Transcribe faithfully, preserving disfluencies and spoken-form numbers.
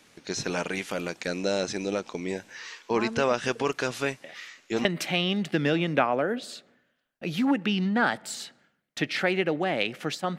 que se la rifa, la que anda haciendo la comida. Ahorita bajé por café. Yo... Contained the million dollars, you would be nuts to trade it away for something